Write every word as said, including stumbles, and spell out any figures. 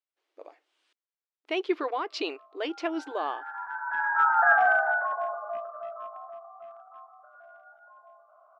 Bye-bye. Thank you for watching Lehto's Law.